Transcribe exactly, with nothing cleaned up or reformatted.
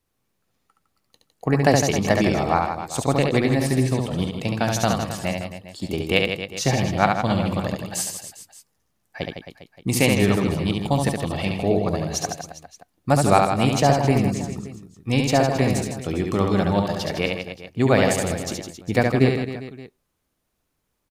これに対してインタビュアーは、そこでウェルネスリゾートに転換したのですね。聞いていて、支配人はこのように答えています。はい。にせんじゅうろくねんにコンセプトの変更を行いました。まずはネイチャークレンズ、ネイチャークレンズというプログラムを立ち上げ、ヨガやストレッチ、リラクレ、